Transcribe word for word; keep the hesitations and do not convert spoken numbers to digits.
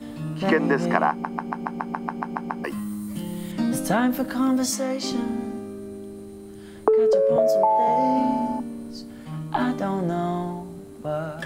危険ですから。It's time for conversation. Catch up on some things I don't know, but